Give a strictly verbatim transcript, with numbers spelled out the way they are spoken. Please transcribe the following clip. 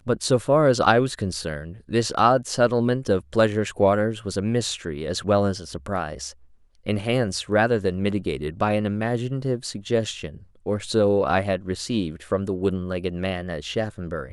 But so far as I was concerned, this odd settlement of pleasure squatters was a mystery as well as a surprise, enhanced rather than mitigated by an imaginative suggestion, or so I had received from the wooden-legged man at Shaphambury.